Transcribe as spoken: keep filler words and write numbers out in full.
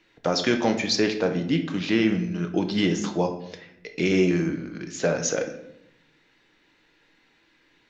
Parce que, comme tu sais, je t'avais dit que j'ai une Audi S trois. Et euh, ça, ça,